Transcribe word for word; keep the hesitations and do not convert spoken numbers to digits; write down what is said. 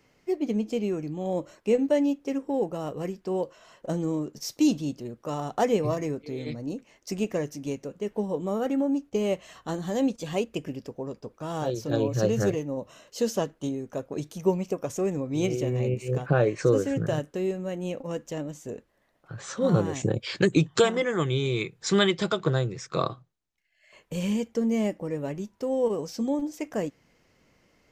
テレビで見てるよりも、現場に行ってる方が割と、あの、スピーディーというか、あれよあれよという間えに、次から次へと。で、こう、周りも見て、あの、花道入ってくるところとか、はいはいその、それはいはい。ぞれの所作っていうか、こう、意気込みとかそういうのも見えるじゃないですか。えーはい、そそうすると、あうですね。っという間に終わっちゃいます。あ、そうなんではい。すね。なんか一回見はい。るのに、そんなに高くないんですか？えーとね、これ割とお相撲の世界